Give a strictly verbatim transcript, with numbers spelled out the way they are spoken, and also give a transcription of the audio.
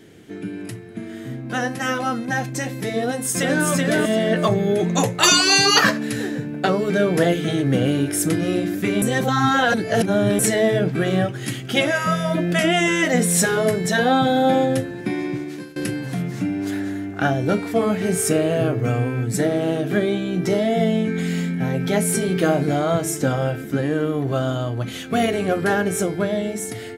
But now I'm left to feeling stupid. Oh, oh, oh! Oh, the way he makes me feel. If I'm a real Cupid is so dumb. I look for his arrows every day. I guess he got lost or flew away. Waiting around is a waste.